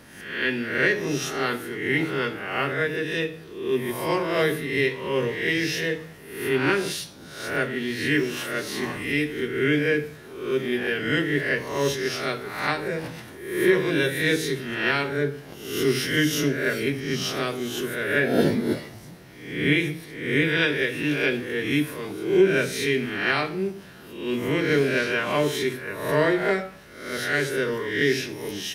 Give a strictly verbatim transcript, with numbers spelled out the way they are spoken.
En Vetenschapsvereniging arbeitete, die vorläufige europäische Finanzstabilisierungsfazilität gegründet und mit der Möglichkeit ausgestattet hatte, vierhundertvierzig Milliarden zur Stützung der Mitgliedstaaten zu verwenden. Griechenland erhielt einen Kredit von hundertzehn Milliarden und wurde unter der Aufsicht der Troika, das heißt der Europäischen Kommission,